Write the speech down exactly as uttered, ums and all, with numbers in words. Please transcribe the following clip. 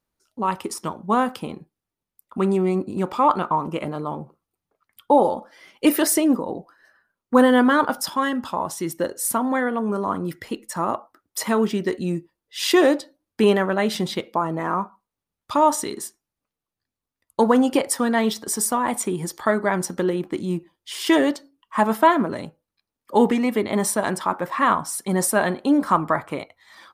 like it's not working when you and your partner aren't getting along. Or if you're single, when an amount of time passes that somewhere along the line you've picked up tells you that you should be in a relationship by now passes. Or when you get to an age that society has programmed to believe that you should have a family or be living in a certain type of house, in a certain income bracket,